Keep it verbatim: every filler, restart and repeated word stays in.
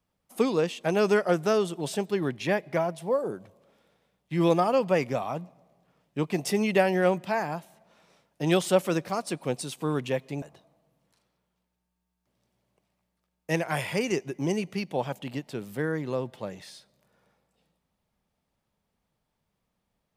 Foolish, I know there are those that will simply reject God's word. You will not obey God. You'll continue down your own path, and you'll suffer the consequences for rejecting God. And I hate it that many people have to get to a very low place.